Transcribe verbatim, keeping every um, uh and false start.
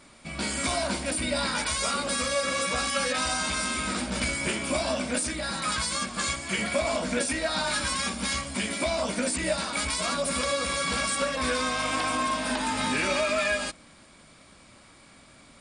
Hipocresía, vamos todos basta ya. Hipocresía, hipocresía, hipocresía, vamos todos basta ya.